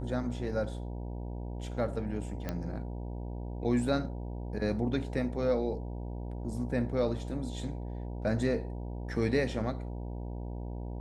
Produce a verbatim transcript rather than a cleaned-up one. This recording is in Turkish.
yapacağın bir şeyler çıkartabiliyorsun kendine. O yüzden e, buradaki tempoya, o hızlı tempoya alıştığımız için bence köyde yaşamak